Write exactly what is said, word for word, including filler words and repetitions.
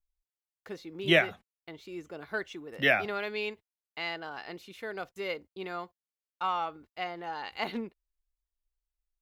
because she means yeah. it, and she's gonna hurt you with it. Yeah. You know what I mean? And uh, and she sure enough did. You know, um, and uh, and